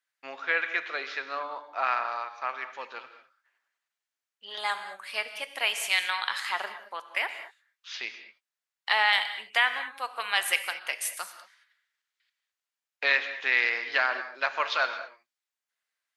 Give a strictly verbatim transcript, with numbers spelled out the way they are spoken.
Mujer que traicionó a Harry Potter. ¿La mujer que traicionó a Harry Potter? Sí. Uh, dame un poco más de contexto. Este, ya, la forzaron.